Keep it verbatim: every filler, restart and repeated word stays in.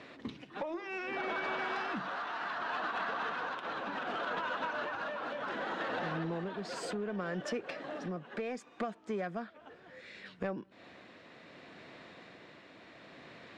嘣！The moment was so romantic. It was my best birthday ever. Well,